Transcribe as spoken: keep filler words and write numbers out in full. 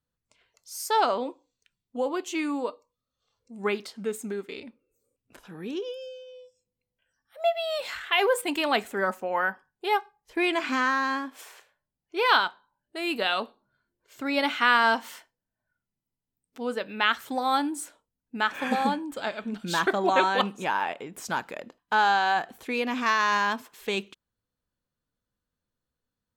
So, what would you rate this movie? Three? Maybe, I was thinking like three or four. Yeah. Three and a half. Yeah, there you go. Three and a half. What was it? Mathlons? Mathalons? I, I'm not Mathalon. Sure what it was. Yeah, it's not good. Uh, three and a half fake